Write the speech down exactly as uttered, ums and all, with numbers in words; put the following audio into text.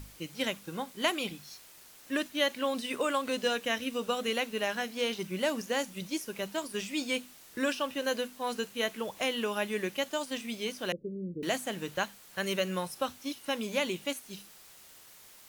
c'est directement la mairie. Le triathlon du Haut-Languedoc arrive au bord des lacs de la Raviège et du Laouzas du dix au quatorze juillet. Le championnat de France de triathlon L aura lieu le quatorze juillet sur la commune de La Salvetat, un événement sportif, familial et festif.